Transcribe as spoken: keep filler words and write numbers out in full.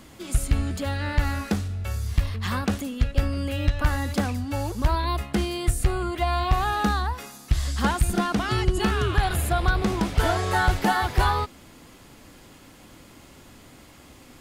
Sudah hati ini padamu mati sudah, hasrat ingin bersamamu. Kenalkah kau?